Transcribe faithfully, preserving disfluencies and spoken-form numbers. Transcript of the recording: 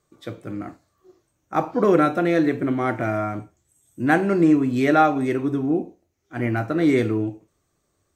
చెప్తున్నాడు. అప్పుడు నతనయేలు చెప్పిన మాట, నన్ను నీవు ఎలాగు ఎరుగుదువు అని నతనయేలు